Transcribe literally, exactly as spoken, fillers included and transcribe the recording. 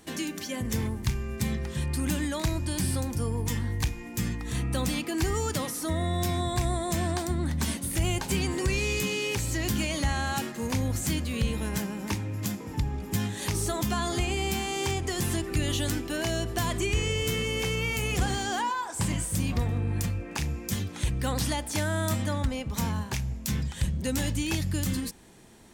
Du piano tout le long de son dos, tandis que nous dansons. C'est inouï ce qu'elle a pour séduire, sans parler de ce que je ne peux pas dire. Oh, c'est si bon quand je la tiens dans mes bras, de me dire que tout